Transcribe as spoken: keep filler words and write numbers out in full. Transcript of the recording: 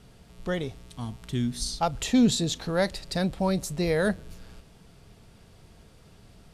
Brady? Obtuse. Obtuse is correct. ten points there.